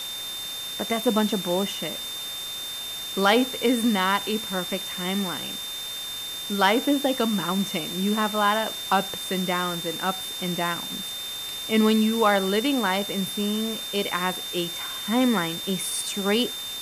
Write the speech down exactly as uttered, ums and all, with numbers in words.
But that's a bunch of bullshit. Life is not a perfect timeline. Life is like a mountain. You have a lot of ups and downs and ups and downs. And when you are living life and seeing it as a timeline, a straight